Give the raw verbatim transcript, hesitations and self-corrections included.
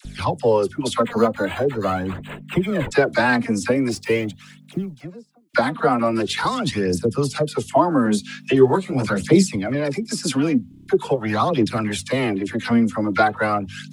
helpful as people start to wrap their heads around taking a step back and setting the stage. Can you give us some background on the challenges that those types of farmers that you're working with are facing? I mean, I think this is really difficult reality to understand if you're coming from a background